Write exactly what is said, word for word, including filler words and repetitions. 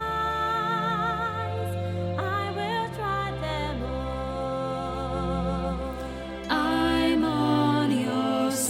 I'm on your